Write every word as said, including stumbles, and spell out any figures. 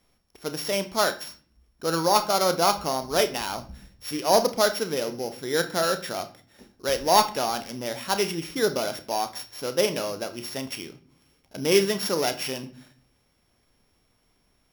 for the same parts. Go to rock auto dot com right now, see all the parts available for your car or truck, write Locked On in their How Did You Hear About Us box so they know that we sent you. Amazing selection.